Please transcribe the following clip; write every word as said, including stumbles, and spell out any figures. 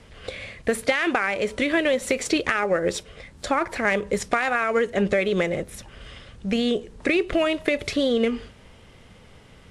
The standby is three hundred sixty hours. Talk time is five hours and thirty minutes. The three point one five